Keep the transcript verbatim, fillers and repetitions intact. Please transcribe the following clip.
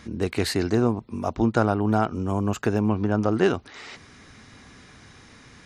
de que si el dedo apunta a la luna no nos quedemos mirando al dedo.